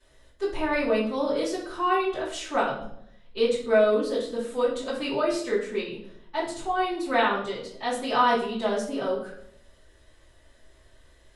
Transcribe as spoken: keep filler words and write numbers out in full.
The periwinkle is a kind of shrub. It grows at the foot of the oyster tree, and twines round it as the ivy does the oak.